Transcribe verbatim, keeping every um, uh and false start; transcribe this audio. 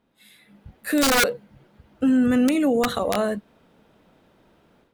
คือ อืม มันไม่รู้อะค่ะว่า